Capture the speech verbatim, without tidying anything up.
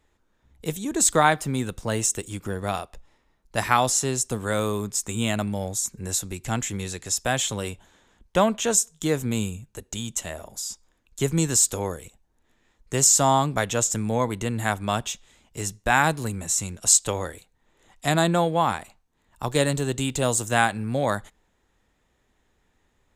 If you describe to me the place that you grew up, the houses, the roads, the animals, and this would be country music especially, don't just give me the details. Give me the story. This song by Justin Moore, We Didn't Have Much, is badly missing a story. And I know why. I'll get into the details of that and more.